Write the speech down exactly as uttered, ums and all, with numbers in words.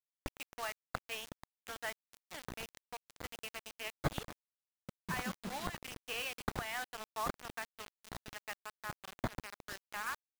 ficou a diferença dos agentes, ninguém vai me ver aqui. Aí eu fui, brinquei ali com ela, eu não posso, meu cachorro, eu quero passar a mão, eu quero flertar.